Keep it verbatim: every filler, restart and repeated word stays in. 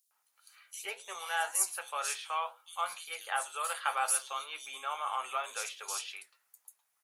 یک نمونه از این سفارش ها آن که یک ابزار خبررسانی بینام آنلاین داشته باشید.